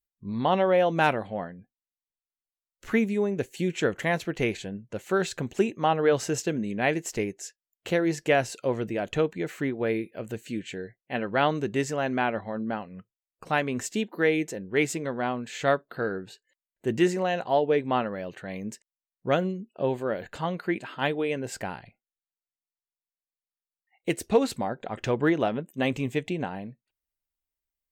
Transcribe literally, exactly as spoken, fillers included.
Monorail Matterhorn. Previewing the future of transportation, the first complete monorail system in the United States carries guests over the Autopia Freeway of the future and around the Disneyland Matterhorn mountain, climbing steep grades and racing around sharp curves. The Disneyland All-Way monorail trains run over a concrete highway in the sky. It's postmarked October eleventh, nineteen fifty-nine,